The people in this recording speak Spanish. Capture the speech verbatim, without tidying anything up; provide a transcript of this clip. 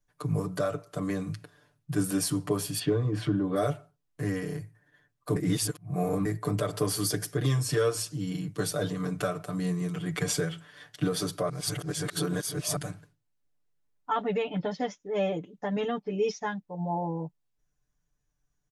como dar también desde su posición y su lugar, eh, como, dice, como, eh, contar todas sus experiencias y pues alimentar también y enriquecer los espacios que se necesitan. Ah, muy bien. Entonces, eh, también lo utilizan como